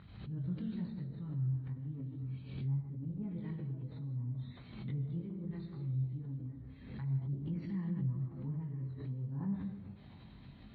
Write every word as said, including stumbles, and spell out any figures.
Nosotros las personas, también, la semilla del alma que somos, requiere de unas condiciones para que esa alma pueda desplegar